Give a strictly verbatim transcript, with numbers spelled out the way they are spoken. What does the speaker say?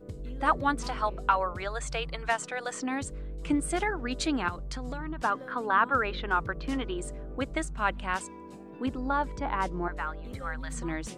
that wants to help our real estate investor listeners, consider reaching out to learn about collaboration opportunities with this podcast. We'd love to add more value to our listeners.